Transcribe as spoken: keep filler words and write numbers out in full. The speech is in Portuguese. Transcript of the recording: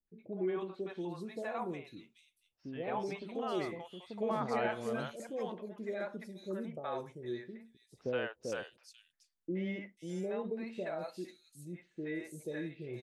e comer outras pessoas literalmente. Sim, realmente uma, uma, uma raiva, né? É pronto, como criar tipo um canibal, entendeu? Certo, certo. E não deixasse de ser inteligente,